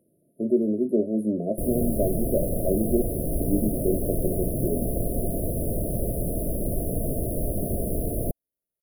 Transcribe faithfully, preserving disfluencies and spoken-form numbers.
Unter den rigorosen Maßnahmen waren sicher auch einige, die gegen die Denkverkonstruktion.